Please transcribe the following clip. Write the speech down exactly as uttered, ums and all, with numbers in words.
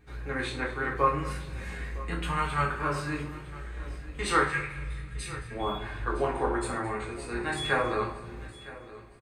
Innovation decorator buttons. Yep, twenty electron capacity. He's right. He's right. One. Or one quarter return, one, I should say. Nice cow, though.